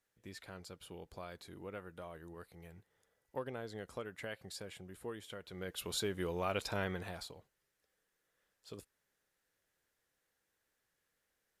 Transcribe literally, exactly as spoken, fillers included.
These concepts will apply to whatever D A W you're working in. Organizing a cluttered tracking session before you start to mix will save you a lot of time and hassle. So the